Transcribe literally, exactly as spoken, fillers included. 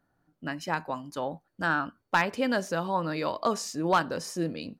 南下广州。那白天的时候呢，有二十万的市民